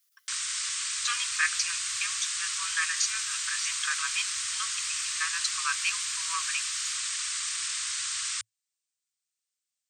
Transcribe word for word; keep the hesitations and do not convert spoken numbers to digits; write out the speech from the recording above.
Són infraccions lleus les vulneracions del present reglament no tipificades com a greu o molt greus.